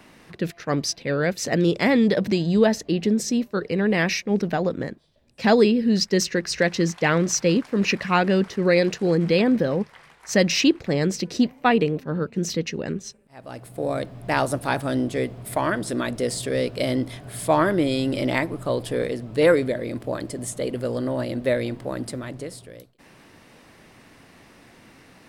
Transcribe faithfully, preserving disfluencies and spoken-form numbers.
of Trump's tariffs and the end of the U S Agency for International Development. Kelly, whose district stretches downstate from Chicago to Rantoul and Danville, said she plans to keep fighting for her constituents. I have like four thousand five hundred farms in my district, and farming and agriculture is very, very important to the state of Illinois and very important to my district.